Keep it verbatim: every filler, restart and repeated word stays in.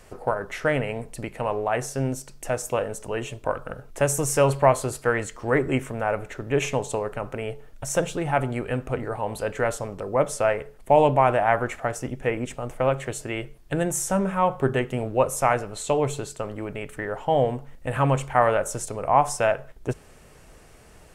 require training to become a licensed Tesla installation partner. Tesla's sales process varies greatly from that of a traditional solar company, essentially having you input your home's address onto their website, followed by the average price that you pay each month for electricity, and then somehow predicting what size of a solar system you would need for your home and how much power that system would offset.